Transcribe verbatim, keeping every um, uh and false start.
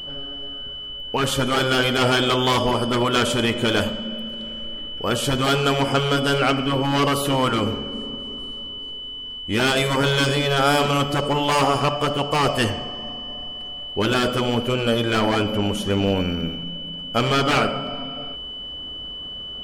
وأشهد أن لا إله إلا الله وحده لا شريك له وأشهد أن محمدًا عبده ورسوله. يا أيها الذين آمنوا اتقوا الله حق تقاته ولا تموتن إلا وأنتم مسلمون. أما بعد،